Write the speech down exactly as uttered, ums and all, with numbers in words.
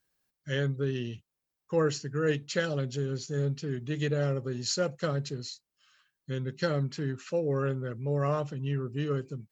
And the, of course, the great challenge is then to dig it out of the subconscious and to come to fore. And the more often you review it, the